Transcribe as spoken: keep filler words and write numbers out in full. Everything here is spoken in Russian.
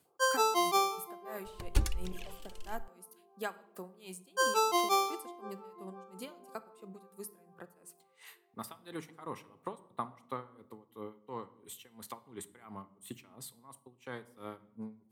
составляющая именно инвестора, да, то есть я вот, у меня есть деньги, я хочу вложиться, что мне для этого нужно делать, и как вообще будет выстроен процесс? На самом деле очень хороший вопрос, потому что это вот то, с чем мы столкнулись прямо сейчас. У нас получается